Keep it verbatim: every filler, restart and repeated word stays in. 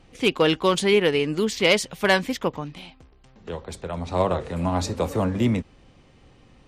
El consejero de Industria es Francisco Conde. Lo que esperamos ahora, que en una situación límite